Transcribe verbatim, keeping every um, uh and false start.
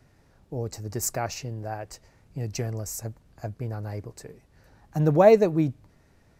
or to the discussion that you know, journalists have, have been unable to. And the way that we